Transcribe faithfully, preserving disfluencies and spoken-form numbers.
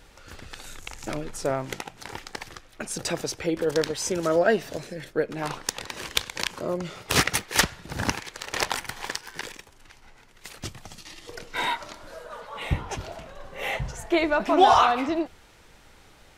No, it's um, it's the toughest paper I've ever seen in my life. Oh, there's written out. Um, just gave up on that one, didn't?